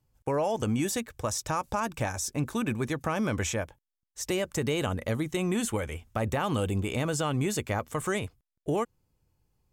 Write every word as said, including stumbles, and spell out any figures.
For all the music plus top podcasts included with your Prime membership. Stay up to date on everything newsworthy by downloading the Amazon Music app for free. Or